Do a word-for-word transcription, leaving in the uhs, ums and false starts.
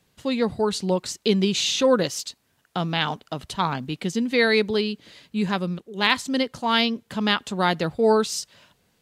your horse looks in the shortest amount of time, because invariably you have a last minute client come out to ride their horse.